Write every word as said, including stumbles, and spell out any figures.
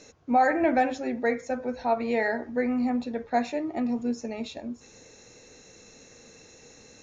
Martin eventually breaks up with Javier, bringing him to depression and hallucinations.